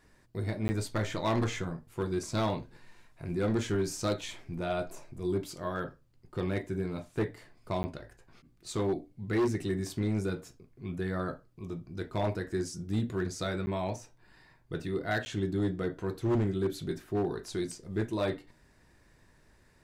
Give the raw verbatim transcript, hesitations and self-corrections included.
We need a special embouchure for this sound, and the embouchure is such that the lips are connected in a thick contact. So basically this means that they are the, the contact is deeper inside the mouth, but you actually do it by protruding the lips a bit forward. So it's a bit like